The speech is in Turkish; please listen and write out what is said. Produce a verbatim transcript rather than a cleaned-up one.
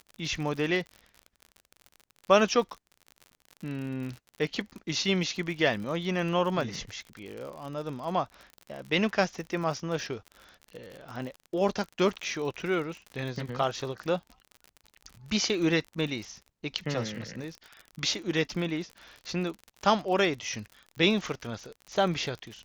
iş modeli bana çok hmm, ekip işiymiş gibi gelmiyor. Yine normal Hmm. işmiş gibi geliyor. Anladım mı? Ama ya benim kastettiğim aslında şu. Ee, hani ortak dört kişi oturuyoruz Hı Deniz'im hı. karşılıklı. Bir şey üretmeliyiz. Ekip Hmm. çalışmasındayız. Bir şey üretmeliyiz. Şimdi tam orayı düşün. Beyin fırtınası. Sen bir şey atıyorsun.